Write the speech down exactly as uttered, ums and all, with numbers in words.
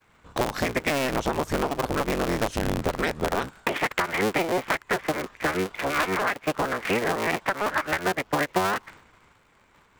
con gente que nos ha emocionado, por ejemplo, viendo vídeos en internet, ¿verdad? Exactamente, exacto, son, son, son archiconocidos, ¿eh? Estamos hablando de Pol Pot,